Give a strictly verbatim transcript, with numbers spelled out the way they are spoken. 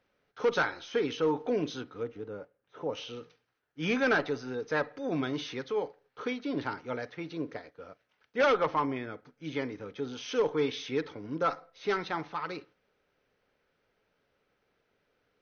拓展税收共治格局的措施。一个呢，就是在部门协作推进上要来推进改革。第二个方面呢，意见里头就是社会协同的相向发力。